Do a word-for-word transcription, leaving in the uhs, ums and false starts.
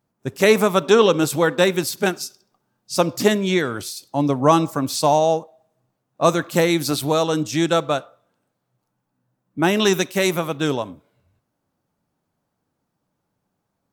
The cave of Adullam is where David spent some ten years on the run from Saul. Other caves as well in Judah, but mainly the cave of Adullam.